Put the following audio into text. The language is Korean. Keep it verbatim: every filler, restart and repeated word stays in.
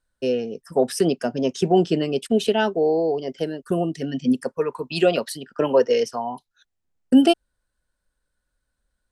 예, 그거 없으니까 그냥 기본 기능에 충실하고 그냥 되면 그런 건 되면 되니까 별로 그 미련이 없으니까 그런 거에 대해서. 근데